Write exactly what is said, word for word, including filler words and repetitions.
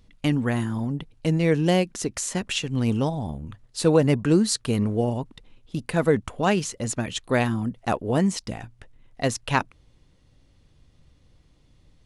and round, and their legs exceptionally long. So when a Blueskin walked, he covered twice as much ground at one step as Cap